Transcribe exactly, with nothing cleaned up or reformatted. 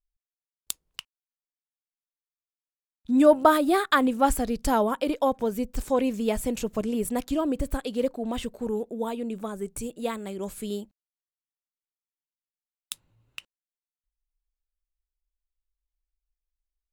Nyumba ya Anniversary Tower iri opposite borithi ya Central Police na kilomita ta igiri kuma cukuru wa University ya Nairobi.